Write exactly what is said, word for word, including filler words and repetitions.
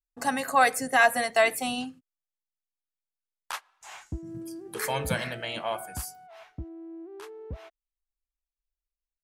Homecoming Court two thousand thirteen. The forms are in the main office.